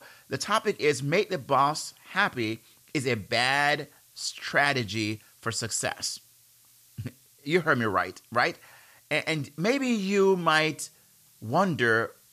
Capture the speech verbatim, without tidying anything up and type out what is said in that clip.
the topic is make the boss happy is a bad strategy for success. You heard me right, right? And, and maybe you might wonder